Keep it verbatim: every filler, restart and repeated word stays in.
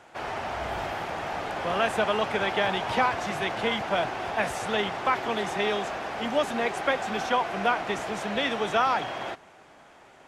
Well, let's have a look at it again. He catches the keeper asleep, back on his heels. He wasn't expecting a shot from that distance, and neither was I.